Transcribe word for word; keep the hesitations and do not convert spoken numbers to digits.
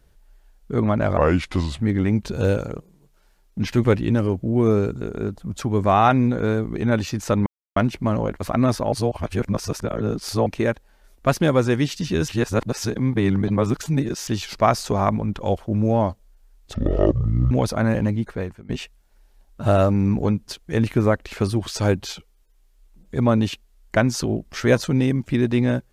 irgendwann erreicht, dass es mir gelingt, äh, ein Stück weit die innere Ruhe äh, zu bewahren. Äh, innerlich sieht es dann manchmal auch etwas anders aus, auch dass das alles so kehrt. Was mir aber sehr wichtig ist, ich sage, dass im mit Sitzen ist, sich Spaß zu haben und auch Humor zu haben. Humor ist eine Energiequelle für mich. Ähm, und ehrlich gesagt, ich versuche es halt immer nicht ganz so schwer zu nehmen, viele Dinge.